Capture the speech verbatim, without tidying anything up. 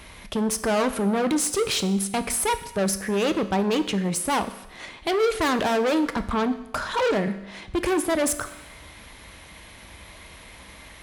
Kings go for no distinctions except those created by nature herself, and we found our rank upon color, because that is